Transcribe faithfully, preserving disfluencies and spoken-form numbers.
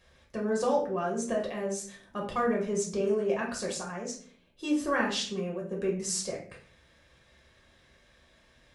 The result was that as a part of his daily exercise, he thrashed me with the big stick.